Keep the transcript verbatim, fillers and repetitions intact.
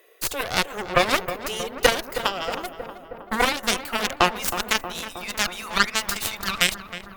at heroic deed dot com, or they could always look at the U W Organ and Tissue Donation